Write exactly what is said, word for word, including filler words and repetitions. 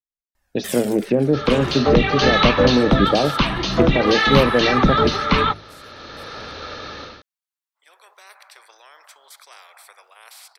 Les transmissions es troben subjectes a la taxa municipal que estableixi l'ordenança fixa. You'll go back to Valarm Tools Cloud for the last